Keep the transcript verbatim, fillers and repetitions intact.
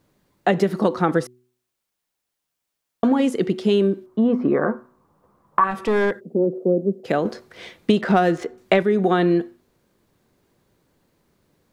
a difficult conversation. In some ways, it became easier after George Floyd was killed because everyone